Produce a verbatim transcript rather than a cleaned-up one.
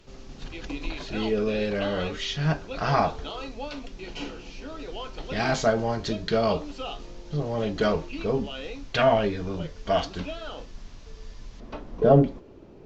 See you later. Shut up. Yes, I want to go. I don't want to go. Go die, you little bastard. Come.